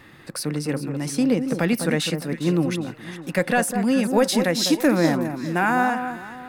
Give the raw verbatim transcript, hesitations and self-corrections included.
сексуализированном насилии, то полицию рассчитывать не нужно. И как раз мы очень рассчитываем на